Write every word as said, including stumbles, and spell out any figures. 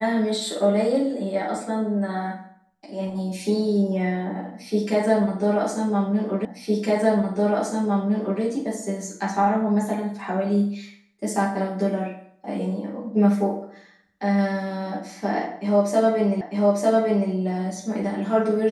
ده مش قليل، هي أصلا يعني في في كذا نضارة أصلا معمولين اوريدي في كذا نضارة أصلا معمولين اوريدي، بس أسعارهم مثلا في حوالي تسعة آلاف دولار، يعني بما فوق. آه فهو بسبب ان هو بسبب ان ال- اسمه ايه ده الهاردوير